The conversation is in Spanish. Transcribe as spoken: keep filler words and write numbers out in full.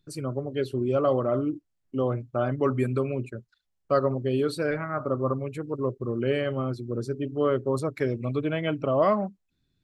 sino como que su vida laboral los está envolviendo mucho. O sea, como que ellos se dejan atrapar mucho por los problemas y por ese tipo de cosas que de pronto tienen en el trabajo